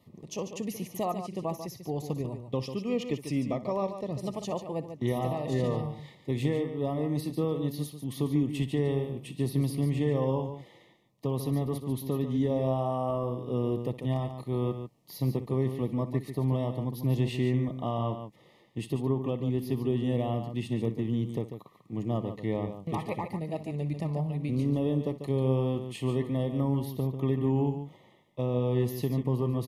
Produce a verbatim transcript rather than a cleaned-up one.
Čo, čo by si chcela, aby ti to vlastne spôsobilo? Doštuduješ, keď si bakalár teraz? No počkej, odpověď. Já, teda ještě, jo. No. Takže já nevím, jestli to něco způsobí, určitě, určitě si myslím, že jo. Ptalo se mě to spousta lidí a já uh, tak nějak uh, jsem takovej flegmatik v tomhle, já to moc neřeším a když to budou kladné věci, budu jedině rád, když negativní, tak možná taky. A aké, aké negativní by tam mohly být? Nevím, tak uh, člověk najednou z toho klidu uh, je středem pozornosti